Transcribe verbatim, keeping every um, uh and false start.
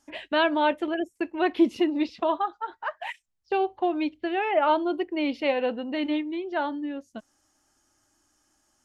Mer martıları sıkmak içinmiş o. Çok komiktir. Evet, anladık ne işe yaradığını. Deneyimleyince anlıyorsun.